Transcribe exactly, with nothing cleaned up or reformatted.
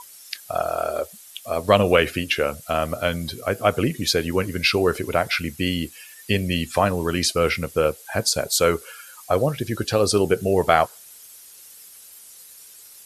uh, a runaway feature. Um, and I, I believe you said you weren't even sure if it would actually be in the final release version of the headset. So I wondered if you could tell us a little bit more about